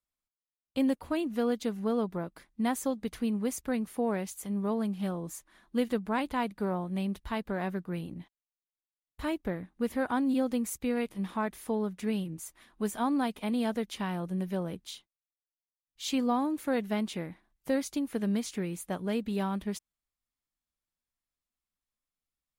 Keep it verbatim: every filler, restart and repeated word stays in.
In the quaint village of Willowbrook, nestled between whispering forests and rolling hills, lived a bright-eyed girl named Piper Evergreen. Piper, with her unyielding spirit and heart full of dreams, was unlike any other child in the village. She longed for adventure, thirsting for the mysteries that lay beyond her